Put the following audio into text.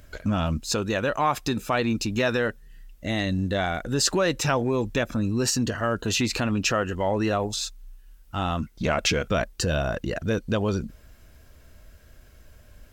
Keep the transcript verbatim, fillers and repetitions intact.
Um, so yeah, they're often fighting together, and uh, the Scoia'tael will definitely listen to her because she's kind of in charge of all the elves. Um, gotcha. But uh, yeah, that that wasn't.